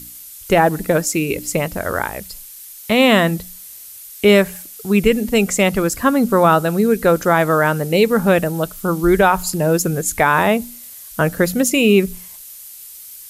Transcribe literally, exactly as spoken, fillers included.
Dad would go see if Santa arrived. And if we didn't think Santa was coming for a while, then we would go drive around the neighborhood and look for Rudolph's nose in the sky on Christmas Eve.